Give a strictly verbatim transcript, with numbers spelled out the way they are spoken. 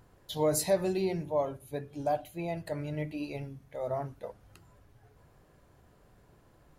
was heavily involved with the Latvian community in Toronto.